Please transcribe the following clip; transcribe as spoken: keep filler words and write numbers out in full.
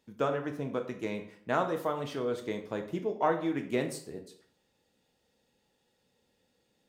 We've done everything but the game. Now they finally show us gameplay. People argued against it.